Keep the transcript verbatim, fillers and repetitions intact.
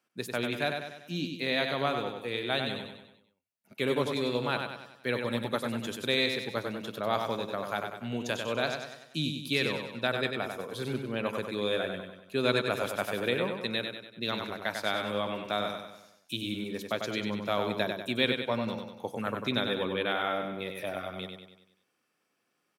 de estabilidad y he acabado el año que lo he conseguido domar, pero con épocas de mucho estrés, épocas de mucho trabajo, de trabajar muchas horas y quiero dar de plazo, ese es mi primer objetivo del año, quiero dar de plazo hasta febrero, tener, digamos, la casa nueva montada y mi despacho bien montado y tal, y ver cuándo cojo una rutina de volver a mi, a mi